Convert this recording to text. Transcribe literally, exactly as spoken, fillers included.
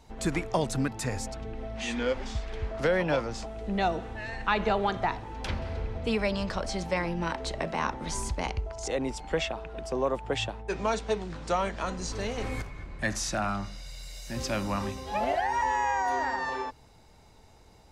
to the ultimate test. You nervous? Very nervous. No, I don't want that. The Iranian culture is very much about respect. And it's pressure. It's a lot of pressure. That most people don't understand. It's, uh, it's overwhelming. Yeah!